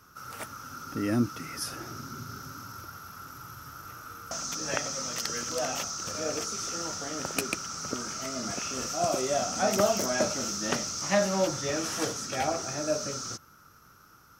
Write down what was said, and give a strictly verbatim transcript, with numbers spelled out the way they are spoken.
The empties. Yeah, this external frame is good for hanging my shit. Oh yeah, I love it. I have an old Jam Sport Scout. I had that thing for